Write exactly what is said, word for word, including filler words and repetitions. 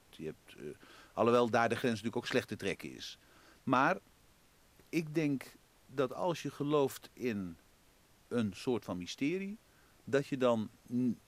Je hebt uh, alhoewel daar de grens natuurlijk ook slecht te trekken is. Maar ik denk dat als je gelooft in een soort van mysterie, dat je dan